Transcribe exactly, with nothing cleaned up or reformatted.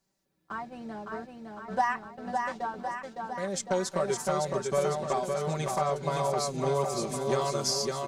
Back, back, back, Spanish Coast Guard had found a boat about twenty-five miles north of Llanes.